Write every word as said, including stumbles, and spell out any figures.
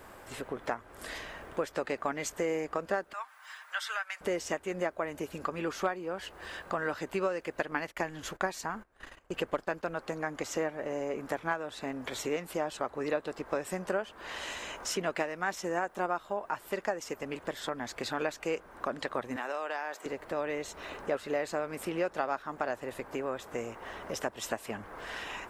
dificultad, puesto que con este contrato no solamente se atiende a cuarenta y cinco mil usuarios con el objetivo de que permanezcan en su casa y que por tanto no tengan que ser eh, internados en residencias o acudir a otro tipo de centros, sino que además se da trabajo a cerca de siete mil personas, que son las que entre coordinadoras, directores y auxiliares a domicilio trabajan para hacer efectivo este, esta prestación.